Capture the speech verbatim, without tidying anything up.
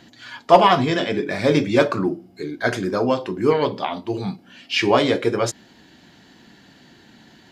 طبعا هنا اللي الاهالي بياكلوا الاكل دوت وبيقعد عندهم شويه كده بس